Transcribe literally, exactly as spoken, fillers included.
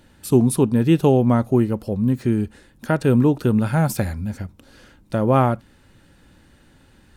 สูงสุดเนี่ยที่โทรมาคุยกับผมนี่คือค่าเทอมลูกเทอมละห้าแสนนะครับแต่ว่า